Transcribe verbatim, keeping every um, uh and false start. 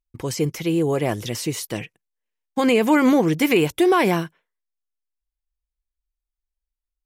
på sin tre år äldre syster. Hon är vår mor, det vet du, Maja.